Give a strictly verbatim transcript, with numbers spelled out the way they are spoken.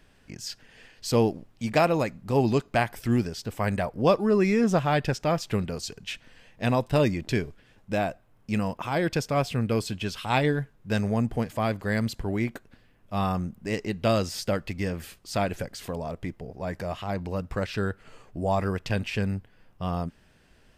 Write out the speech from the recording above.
So you got to like go look back through this to find out what really is a high testosterone dosage. And I'll tell you too, that, you know, higher testosterone dosage is higher than one point five grams per week. Um, it, it does start to give side effects for a lot of people, like a high blood pressure, water retention, um,